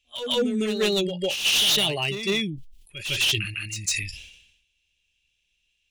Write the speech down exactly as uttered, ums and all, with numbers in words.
Oh, Marilla, what shall I do? questioned Anantis.